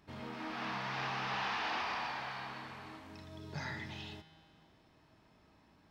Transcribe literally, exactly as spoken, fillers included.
Burning.